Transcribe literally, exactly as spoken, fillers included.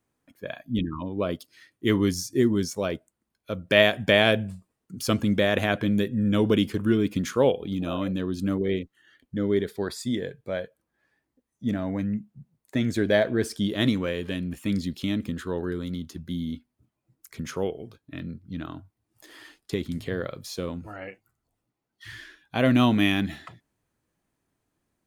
like that, you know, like it was, it was like a bad, bad, something bad happened that nobody could really control, you know, and there was no way, no way to foresee it. But, you know, when things are that risky anyway, then the things you can control really need to be controlled and, you know, taken care of. So, right. I don't know, man.